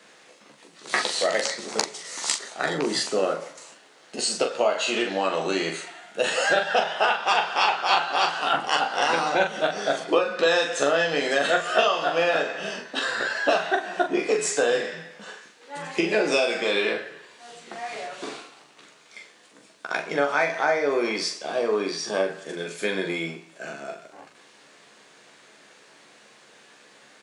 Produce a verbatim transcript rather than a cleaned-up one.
Surprisingly. I always thought, this is the part she didn't want to leave. What bad timing. Oh man. You can stay. He knows how to get here. I, you know, I, I always I always had an affinity uh,